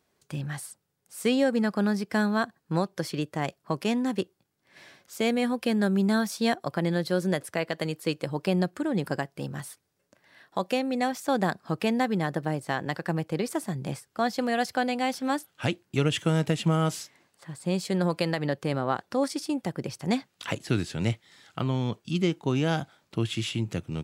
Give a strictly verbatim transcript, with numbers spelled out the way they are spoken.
ています。水曜日のこの時間はもっと知りたい保険ナビ。生命保険の見直しやお金の上手な使い方について保険のプロに伺っています。保険見直し相談保険ナビのアドバイザー中亀照久さんです。今週もよろしくお願いします。はい、よろしくお願いいたします。さあ、先週の保険ナビのテーマは投資信託でしたね。はい、そうですよね。あのイデコや投資信託の